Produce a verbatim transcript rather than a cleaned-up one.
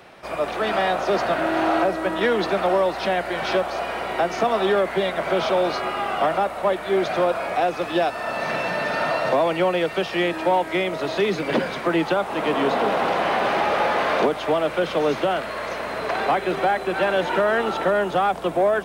A three-man system has been used in the World Championships, and some of the European officials are not quite used to it as of yet. Well, when you only officiate twelve games a season, it's pretty tough to get used to it, which one official has done. Puck is back to Dennis Kearns. Kearns off the board.